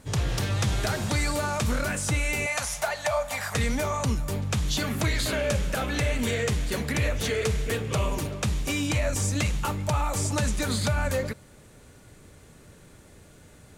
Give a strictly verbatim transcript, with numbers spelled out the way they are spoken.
Так было в России с далеких времен. Чем выше давление, тем крепче бетон. И если опасность державе